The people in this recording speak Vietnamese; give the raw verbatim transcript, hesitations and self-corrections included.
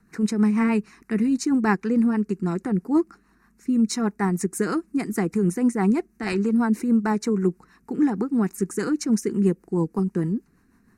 không trăm hai mươi hai, đoạt huy chương bạc Liên hoan kịch nói toàn quốc. Phim Cho tàn rực rỡ nhận giải thưởng danh giá nhất tại Liên hoan phim Ba Châu Lục cũng là bước ngoặt rực rỡ trong sự nghiệp của Quang Tuấn.